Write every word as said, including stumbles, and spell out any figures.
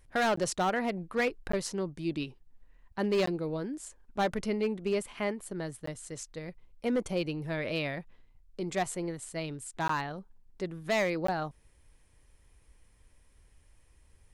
Her eldest daughter had great personal beauty, and the younger ones, by pretending to be as handsome as their sister, imitating her air, in dressing in the same style, did very well.